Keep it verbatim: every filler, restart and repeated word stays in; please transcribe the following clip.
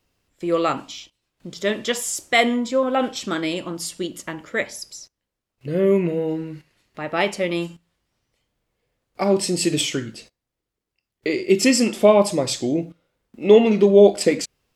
for your lunch. And don't just spend your lunch money on sweets and crisps. No, Mum. Bye-bye, Tony. Out into the street. It isn't far to my school. Normally the walk takes